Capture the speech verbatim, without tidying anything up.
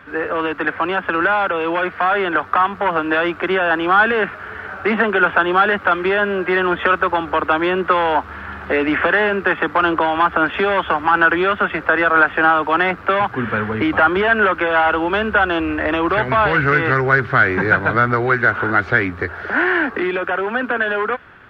de, o de telefonía celular o de wifi en los campos donde hay cría de animales. Dicen que los animales también tienen un cierto comportamiento eh, diferente, se ponen como más ansiosos, más nerviosos y estaría relacionado con esto. Y también lo que argumentan en, en Europa... Un pollo es que... hecho al wifi, digamos, dando vueltas con aceite. Y lo que argumentan en Europa...